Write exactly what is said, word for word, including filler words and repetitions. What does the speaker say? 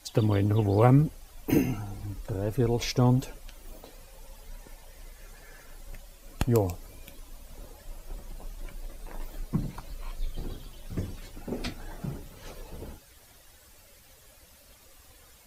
Ist einmal noch warm, Dreiviertelstand. Ja.